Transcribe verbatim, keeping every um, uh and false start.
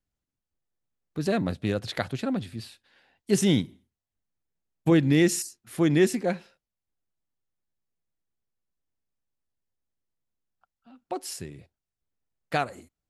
Pois é, mas pirata de cartucho era mais difícil. E assim, foi nesse, foi nesse, cara. Pode ser. Cara,